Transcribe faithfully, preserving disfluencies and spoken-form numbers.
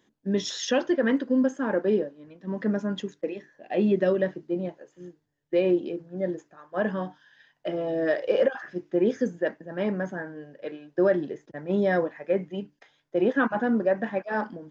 مش شرط كمان تكون بس عربية، يعني أنت ممكن مثلًا تشوف تاريخ أي دولة في الدنيا اتأسست إزاي، مين اللي استعمرها، آآ اقرا في التاريخ الز زمان مثلًا الدول الإسلامية والحاجات دي، التاريخ عامةً بجد حاجة